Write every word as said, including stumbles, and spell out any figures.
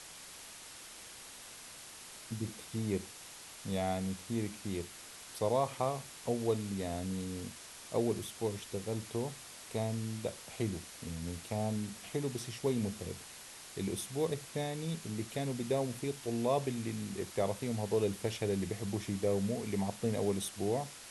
بكثير، يعني كثير كثير. بصراحة أول يعني أول أسبوع اشتغلته كان لا حلو، يعني كان حلو بس شوي متعب. الأسبوع الثاني اللي كانوا بيداوموا فيه الطلاب اللي اللي بتعرفيهم، هذول الفشل اللي بيحبوش يداوموا، اللي معطين أول أسبوع.